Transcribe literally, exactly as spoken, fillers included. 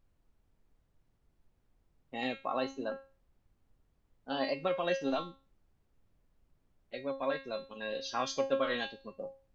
হ্যাঁ, পালাইছিলাম। আহ, একবার পালাইছিলাম। একবার পালাইছিলাম, মানে সাহস করতে পারি না ঠিক মতো।